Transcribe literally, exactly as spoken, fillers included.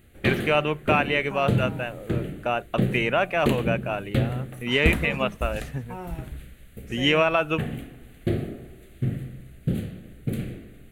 फिर उसके बाद वो कालिया के पास जाता है। का, अब तेरा क्या होगा कालिया, ये भी फेमस था वैसे। हाँ, ये वाला जो